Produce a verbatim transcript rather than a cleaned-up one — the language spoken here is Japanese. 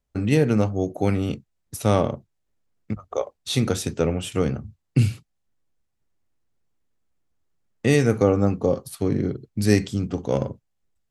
リアルな方向にさ、なんか進化していったら面白いな。ええ、だからなんかそういう税金とか、